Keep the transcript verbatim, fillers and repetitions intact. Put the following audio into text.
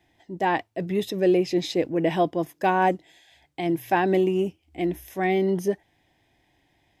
that abusive relationship with the help of God and family and friends.